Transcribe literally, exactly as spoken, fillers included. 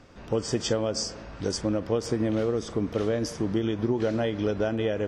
Podsjećam vas da smo na posljednjem evropskom prvenstvu bili druga najgledanija